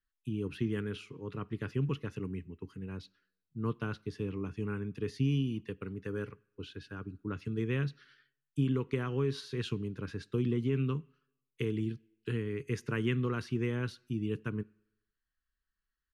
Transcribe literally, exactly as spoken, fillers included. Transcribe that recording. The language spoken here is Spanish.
Y Obsidian es otra aplicación pues, que hace lo mismo. Tú generas notas que se relacionan entre sí y te permite ver pues, esa vinculación de ideas. Y lo que hago es eso, mientras estoy leyendo, el ir eh, extrayendo las ideas y directamente